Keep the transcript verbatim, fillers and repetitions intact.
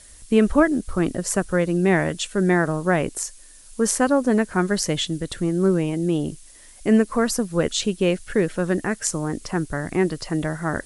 The important point of separating marriage from marital rights was settled in a conversation between Louis and me, in the course of which he gave proof of an excellent temper and a tender heart.